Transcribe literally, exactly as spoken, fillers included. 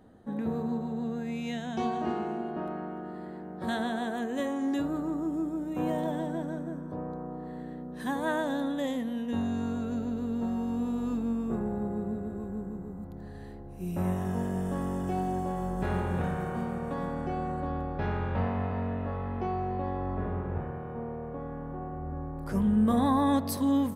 Hallelujah, hallelujah, hallelujah. Comment trouver